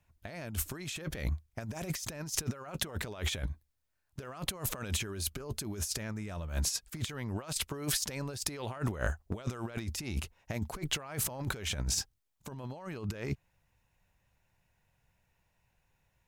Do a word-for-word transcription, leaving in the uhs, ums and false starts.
and free shipping, and that extends to their outdoor collection. Their outdoor furniture is built to withstand the elements, featuring rust-proof stainless steel hardware, weather-ready teak, and quick-dry foam cushions. For Memorial Day,